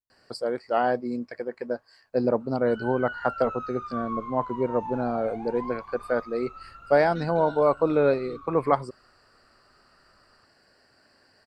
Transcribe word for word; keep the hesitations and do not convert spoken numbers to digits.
بس قالت لي: "عادي، أنت كده، كده اللي ربنا رايده لك، حتى لو كنت جِبت مجموع كبير ربنا اللي رايد لك الخير فيه هتلاقيه." فيعني هو بقى كل كُلّه في لحظة.